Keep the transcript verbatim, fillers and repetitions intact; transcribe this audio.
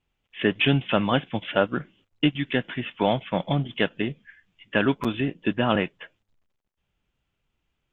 Cette jeune femme responsable, éducatrice pour enfants handicapés, est à l'opposé de Darlette.